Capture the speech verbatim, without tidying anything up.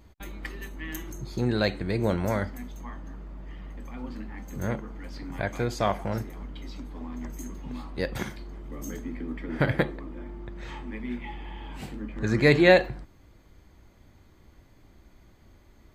You seem to like the big one more. Oh, back to the soft one. Yep. Well, maybe you can return the one day. Maybe I can return. Is it good yet?